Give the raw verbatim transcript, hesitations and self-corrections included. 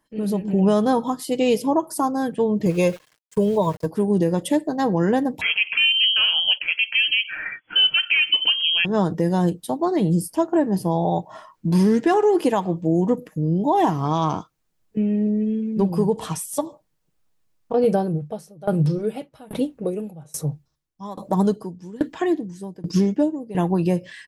음, 그래서 음, 음. 보면은 확실히 설악산은 좀 되게 좋은 것 같아. 그리고 내가 최근에 원래는 하면 내가 저번에 인스타그램에서 물벼룩이라고 뭐를 본 거야. 너 그거 음. 봤어? 아니, 나는 못 봤어. 난 물 해파리? 뭐 이런 거 봤어. 아, 나는 그 물해파리도 무서운데 물벼룩이라고 이게